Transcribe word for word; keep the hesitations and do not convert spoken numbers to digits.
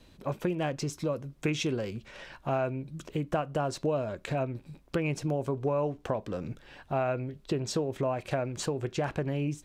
I think that just like visually, um, it that does work. Um, bring into more of a world problem um, than sort of like um, sort of a Japanese